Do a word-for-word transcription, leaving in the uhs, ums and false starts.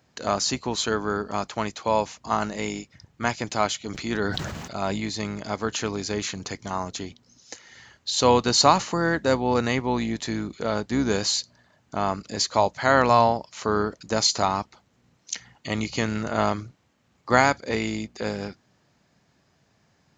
uh, S Q L Server uh, twenty twelve on a Macintosh computer uh, using a virtualization technology. So the software that will enable you to uh, do this um, is called Parallel for Desktop, and you can um, grab a, a